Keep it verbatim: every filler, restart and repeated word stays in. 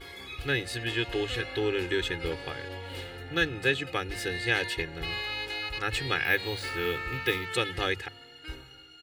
那你是不是就多多了六千多块？那你再去把你省下的钱呢，拿去买 iPhone 十二，你等于赚到一台。